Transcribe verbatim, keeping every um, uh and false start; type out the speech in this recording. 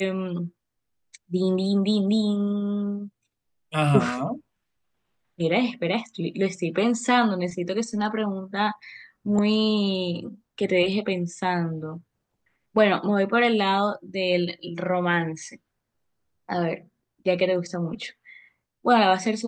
Em, din, din, din, din. Uf, Ajá. mira, espera, estoy- lo estoy pensando. Necesito que sea una pregunta muy que te deje pensando. Bueno, me voy por el lado del romance. A ver, ya que te gusta mucho. Bueno, va a ser